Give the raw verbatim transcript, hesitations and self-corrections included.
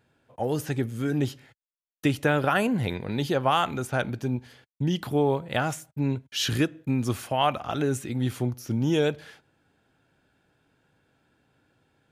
außergewöhnlich dich da reinhängen und nicht erwarten, dass halt mit den Mikro ersten Schritten sofort alles irgendwie funktioniert.